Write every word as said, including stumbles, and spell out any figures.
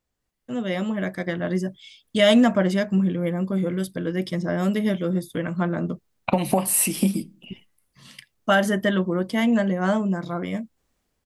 Nos veía mujer a cagar la risa. Y a Aina parecía como si le hubieran cogido los pelos de quién sabe dónde y se los estuvieran jalando. ¿Cómo así? Parce, te lo juro que a Aina le va a dar una rabia.